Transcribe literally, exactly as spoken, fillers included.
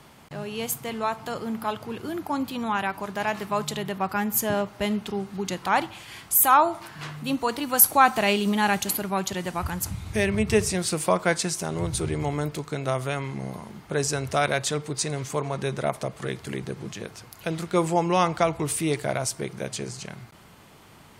este luată în calcul în continuare acordarea de vouchere de vacanță pentru bugetari sau, dimpotrivă, scoaterea, eliminarea acestor vouchere de vacanță? Permiteți-mi să fac aceste anunțuri în momentul când avem prezentarea, cel puțin în formă de draft, a proiectului de buget. Pentru că vom lua în calcul fiecare aspect de acest gen.